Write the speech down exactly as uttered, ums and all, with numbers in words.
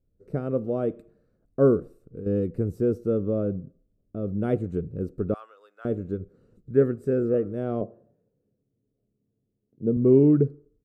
kind of like Earth. It consists of uh, of nitrogen. It's predominantly nitrogen. The difference is right now, the moon